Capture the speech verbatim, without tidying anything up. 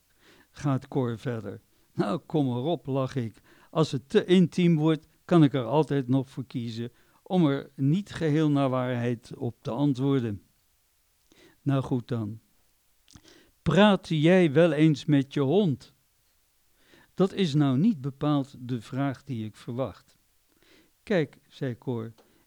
Gaat Cor verder. Nou, kom erop, lach ik. Als het te intiem wordt, kan ik er altijd nog voor kiezen om er niet geheel naar waarheid op te antwoorden. Nou goed dan. Praat jij wel eens met je hond? Dat is nou niet bepaald de vraag die ik verwacht. Kijk, zei Cor,